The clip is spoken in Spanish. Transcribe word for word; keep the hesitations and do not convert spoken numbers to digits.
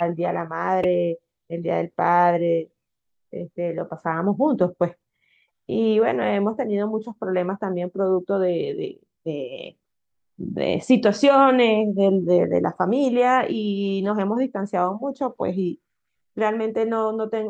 el Día de la Madre, el Día del Padre, este, lo pasábamos juntos, pues. Y bueno, hemos tenido muchos problemas también producto de, de, de, de situaciones de, de, de la familia y nos hemos distanciado mucho, pues, y realmente no, no tengo